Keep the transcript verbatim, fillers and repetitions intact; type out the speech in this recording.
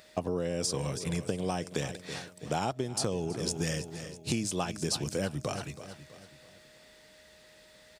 Alvarez or anything like that. What I've been told is that he's like this with everybody.